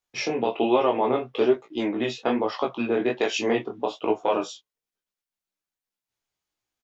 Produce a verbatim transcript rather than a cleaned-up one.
өчен Батулла романын төрек, инглиз һәм башка телләргә тәрҗемә итеп бастыру фарыз.